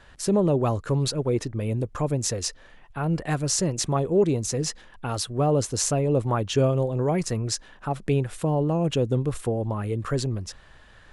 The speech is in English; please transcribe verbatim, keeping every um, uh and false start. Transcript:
Similar welcomes awaited me in the provinces, and ever since my audiences, as well as the sale of my journal and writings, have been far larger than before my imprisonment.